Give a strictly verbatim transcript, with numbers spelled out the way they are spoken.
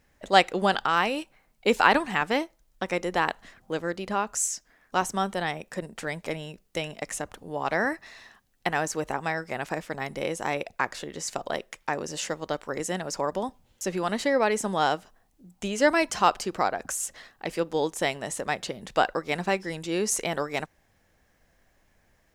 Like when I, if I don't have it, like I did that liver detox last month and I couldn't drink anything except water and I was without my Organifi for nine days, I actually just felt like I was a shriveled up raisin. It was horrible. So if you want to show your body some love, these are my top two products. I feel bold saying this, it might change, but Organifi green juice and Organifi